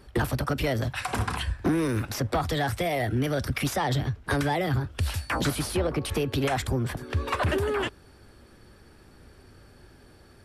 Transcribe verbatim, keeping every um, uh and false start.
La photocopieuse. Mmh, ce porte-jartel, mais votre cuissage, en valeur. Je suis sûr que tu t'es épilé la schtroumpf.